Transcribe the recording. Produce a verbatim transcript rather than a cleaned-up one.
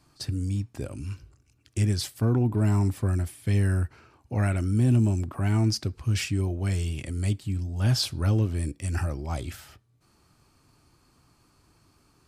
to meet them. It is fertile ground for an affair, or at a minimum, grounds to push you away and make you less relevant in her life.